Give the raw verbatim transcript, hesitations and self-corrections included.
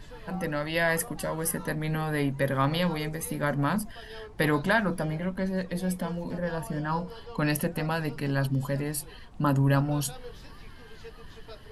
Antes no había escuchado ese término de hipergamia, voy a investigar más, pero claro, también creo que ese- eso está muy relacionado con este tema de que las mujeres maduramos